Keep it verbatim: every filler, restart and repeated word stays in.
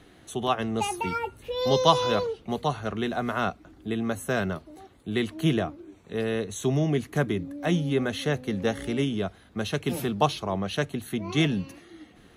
صداع النصفي، مطهر مطهر للأمعاء، للمثانة، للكلى، سموم الكبد، أي مشاكل داخلية، مشاكل في البشرة، مشاكل في الجلد،